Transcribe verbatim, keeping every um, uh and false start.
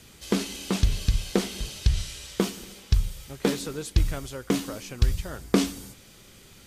Okay, so this becomes our compression return.